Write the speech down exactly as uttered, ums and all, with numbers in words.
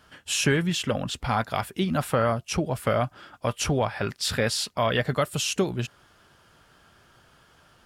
servicelovens paragraf enogfyrre, toogfyrre og tooghalvtreds. Og jeg kan godt forstå, hvis